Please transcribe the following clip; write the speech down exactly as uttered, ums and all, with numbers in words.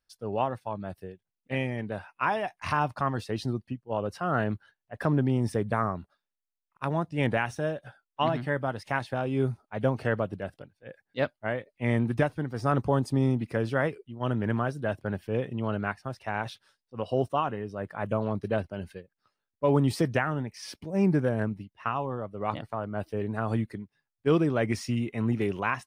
It's the waterfall method. And I have conversations with people all the time that come to me and say, Dom, I want the end asset. All mm-hmm. I care about is cash value. I don't care about the death benefit. Yep. Right. And the death benefit is not important to me because, right, you want to minimize the death benefit and you want to maximize cash. So the whole thought is like, I don't want the death benefit. But when you sit down and explain to them the power of the Rockefeller yep. method and how you can build a legacy and leave a lasting